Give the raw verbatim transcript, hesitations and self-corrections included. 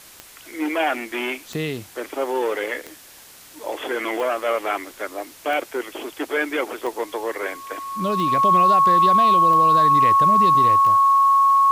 mi mandi, sì, per favore, o se non vuole andare ad Amsterdam, parte del suo stipendio a questo conto corrente. Me lo dica, poi me lo dà per via mail o ve lo vuole dare in diretta? Me lo dia in diretta.